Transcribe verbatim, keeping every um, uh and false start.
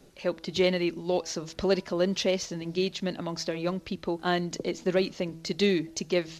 helped to generate lots of political interest and engagement amongst our young people, and it's the right thing to do to give